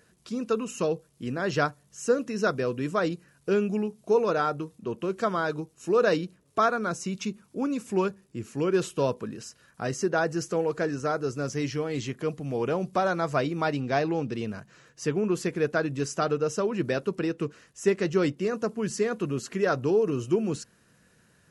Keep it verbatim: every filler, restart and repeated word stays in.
Quinta do Sol, Inajá, Santa Isabel do Ivaí, Ângulo, Colorado, doutor Camargo, Floraí, Paranacite, Uniflor e Florestópolis. As cidades estão localizadas nas regiões de Campo Mourão, Paranavaí, Maringá e Londrina. Segundo o secretário de Estado da Saúde, Beto Preto, cerca de oitenta por cento dos criadouros do mosquito